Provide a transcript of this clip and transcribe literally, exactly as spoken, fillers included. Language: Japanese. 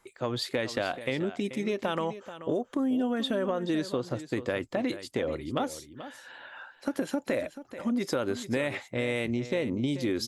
株式会社 エヌティーティー データのオープンイノベーションエヴァンジェリストをさせていただいたりしております。さてさて、本日はですね、えー、にせんにじゅう